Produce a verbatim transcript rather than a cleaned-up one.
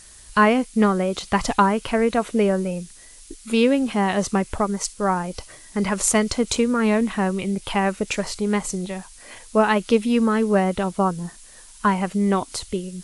I acknowledge that I carried off Leoline, viewing her as my promised bride, and have sent her to my own home in the care of a trusty messenger, where I give you my word of honour I have not been.